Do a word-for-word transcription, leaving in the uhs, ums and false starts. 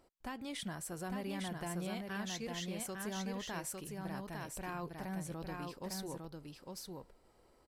Tá dnešná sa zameria na dane a širšie sociálne otázky, vrátane práv transrodových osôb.